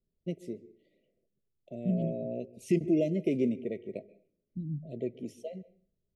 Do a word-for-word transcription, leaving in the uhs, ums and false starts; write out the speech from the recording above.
Baik sih. Uh, kesimpulannya kayak gini kira-kira. Hmm. Ada kisah